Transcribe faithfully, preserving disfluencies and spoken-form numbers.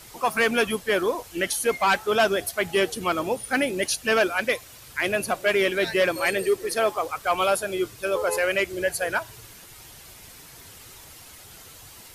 ఒక ఫ్రేమ్ లో చూపారు. నెక్స్ట్ పార్ట్ టూ లో అది ఎక్స్పెక్ట్ చేయొచ్చు మనము. కానీ నెక్స్ట్ లెవెల్ అంటే ఆయన సపరేట్ ఎలివేట్ చేయడం, ఆయన చూపిస్తారు ఒక కమల్ హాసన్ చూపించేది ఒక సెవెన్ ఎయిట్ మినిట్స్ అయినా